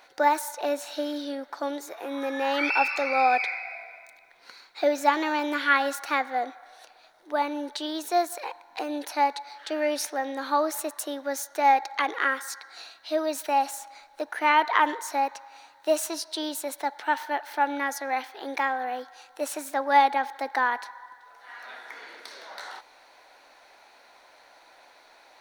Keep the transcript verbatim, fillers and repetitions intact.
Blessed is he who comes in the name of the Lord. Hosanna in the highest heaven. When Jesus entered Jerusalem, the whole city was stirred and asked, "Who is this?" The crowd answered, "This is Jesus, the prophet from Nazareth in Galilee." This is the word of the God.